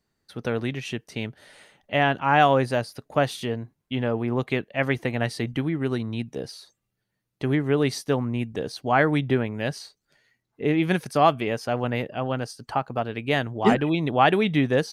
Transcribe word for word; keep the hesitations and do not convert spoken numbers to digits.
with our leadership team. And I always ask the question, you know, we look at everything and I say, do we really need this? Do we really still need this? Why are we doing this? Even if it's obvious, I want to, I want us to talk about it again. Why yeah. do we, why do we do this?